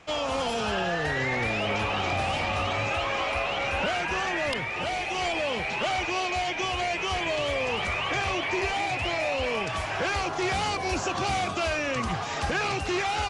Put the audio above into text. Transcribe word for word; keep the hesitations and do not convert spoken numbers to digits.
Sporting! Eu te amo!